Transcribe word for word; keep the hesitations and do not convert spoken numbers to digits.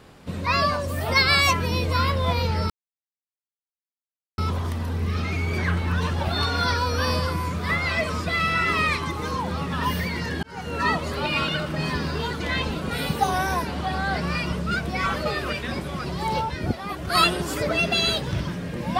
Swimming!